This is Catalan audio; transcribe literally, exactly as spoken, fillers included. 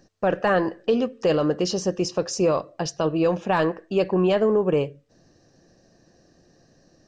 Per tant, ell obté la mateixa satisfacció, estalvia un franc i acomiada un obrer.